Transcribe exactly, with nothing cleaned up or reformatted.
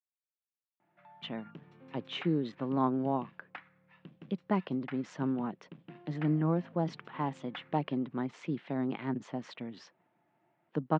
I choose the long walk. It beckoned me somewhat, as the Northwest Passage beckoned my seafaring ancestors. The buck